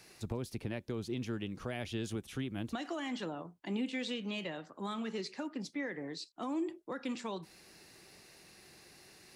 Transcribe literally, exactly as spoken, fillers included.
supposed to connect those injured in crashes with treatment. Michelangelo, a New Jersey native, along with his co-conspirators, owned or controlled